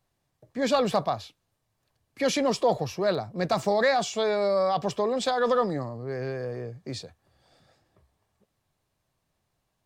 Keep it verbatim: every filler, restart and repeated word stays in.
Ποιους άλλους θα πας? Ποιος είναι ο στόχος σου? Έλα. Μεταφορέας ε, αποστολών σε αεροδρόμιο ε, ε, είσαι.